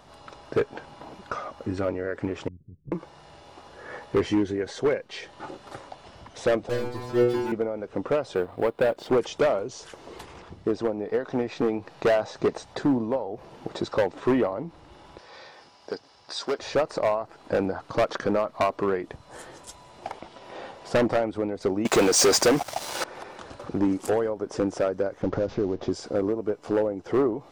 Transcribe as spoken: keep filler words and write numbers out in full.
that is on your air conditioning system. There's usually a switch. Sometimes the switch is even on the compressor. What that switch does is when the air conditioning gas gets too low, which is called freon, the switch shuts off and the clutch cannot operate. Sometimes when there's a leak in the system, the oil that's inside that compressor, which is a little bit flowing through,